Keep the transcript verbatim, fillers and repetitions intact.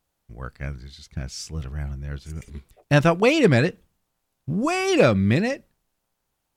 work. I just kind of slid around in there. And I thought, wait a minute. Wait a minute.